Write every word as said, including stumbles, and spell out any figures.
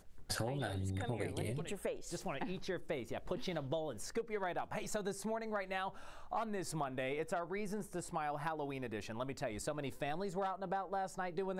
好難好危險。Get your face. Just want to eat your face. Yeah, put you in a bowl and scoop you right up. Hey, so this morning right now on this Monday, it's our Reasons to Smile Halloween edition. Let me tell you, so many families were out and about last night doing